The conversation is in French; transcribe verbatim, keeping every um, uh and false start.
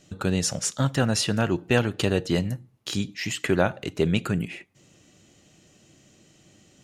Une reconnaissance internationale aux perles canadiennes qui, jusque-là, étaient méconnues.